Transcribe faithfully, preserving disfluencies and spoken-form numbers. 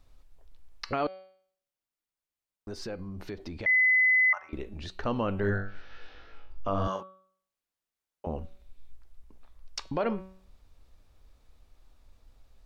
I was the seven fifty cal, eat it and just come under. Um, but I'm.